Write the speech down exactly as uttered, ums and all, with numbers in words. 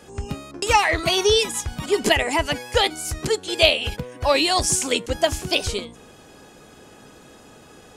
Yar, mateys! You better have a good spooky day, or you'll sleep with the fishes.